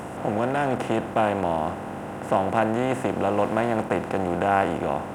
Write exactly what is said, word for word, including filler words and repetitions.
ผมก็นั่งคิดไปหมอสองพันยี่สิบแล้วรถไม่ยังติดกันอยู่ได้อีกเหรอ